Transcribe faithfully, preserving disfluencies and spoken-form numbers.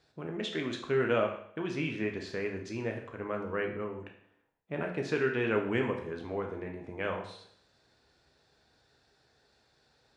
When a mystery was cleared up, it was easy to say that Xena had put him on the right road, and I considered it a whim of his more than anything else.